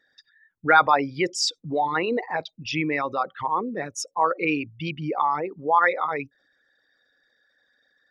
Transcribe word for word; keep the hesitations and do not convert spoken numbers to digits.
rabbi yitzwine at gmail dot com. That's R A B B I Y I